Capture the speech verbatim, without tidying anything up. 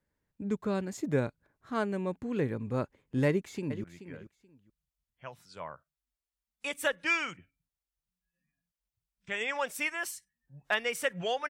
ꯗꯨꯀꯥꯟ ꯑꯁꯤꯗ ꯍꯥꯟꯅ ꯃꯄꯨ ꯂꯩꯔꯝꯕ ꯂꯥꯏꯔꯤꯛꯁꯤꯡ Health czar. It's a dude. Can anyone see this? And they said woman